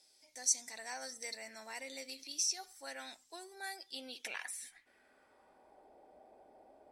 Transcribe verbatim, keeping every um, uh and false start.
Los encargados de renovar el edificio fueron Ullman y Niklas.